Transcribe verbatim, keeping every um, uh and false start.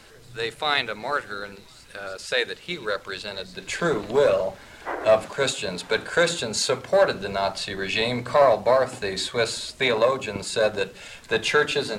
They find a martyr and uh, say that he represented the true will of Christians, but Christians supported the Nazi regime. Karl Barth, the Swiss theologian, said that the churches in